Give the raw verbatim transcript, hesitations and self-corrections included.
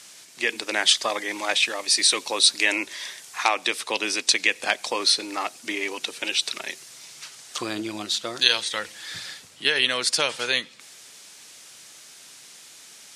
getting to the national title game last year, obviously so close again. How difficult is it to get that close and not be able to finish tonight? Quinn, you want to start? Yeah, I'll start. Yeah, you know, it's tough. I think